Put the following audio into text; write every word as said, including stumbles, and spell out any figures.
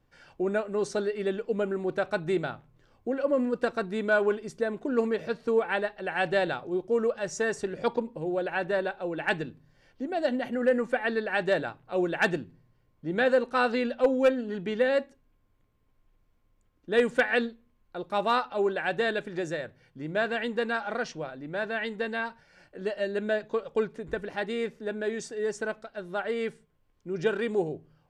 ونوصل إلى الأمم المتقدمة. والأمم المتقدمة والإسلام كلهم يحثوا على العدالة ويقولوا أساس الحكم هو العدالة أو العدل. لماذا نحن لا نفعل العدالة أو العدل؟ لماذا القاضي الأول للبلاد لا يفعل القضاء أو العدالة في الجزائر؟ لماذا عندنا الرشوة؟ لماذا عندنا لما قلت أنت في الحديث لما يسرق الضعيف نجرمه،